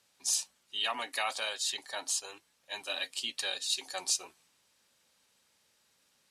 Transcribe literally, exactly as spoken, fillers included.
the Yamagata Shinkansen and the Akita Shinkansen.